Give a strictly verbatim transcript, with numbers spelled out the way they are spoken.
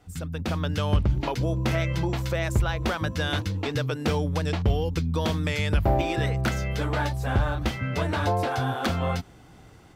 Something coming on, my wolf pack move fast like Ramadan. You never know when it all be gone, man, I feel it. The right time, when I time